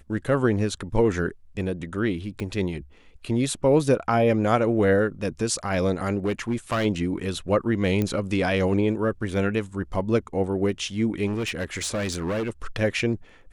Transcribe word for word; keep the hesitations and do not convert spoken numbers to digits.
Recovering his composure in a degree, he continued, "Can you suppose that I am not aware that this island on which we find you is what remains of the Ionian representative republic over which you English exercise the right of protection